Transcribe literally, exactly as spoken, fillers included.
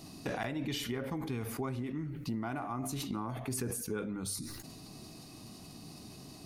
einige Schwerpunkte hervorheben, die meiner Ansicht nach gesetzt werden müssen.